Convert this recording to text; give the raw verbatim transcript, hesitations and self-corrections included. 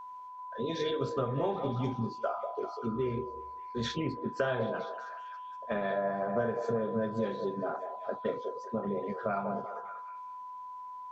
Они жили в основном в других местах. То есть евреи пришли специально э, в Эрец Исраэль в надежде на, опять же, восстановление храма.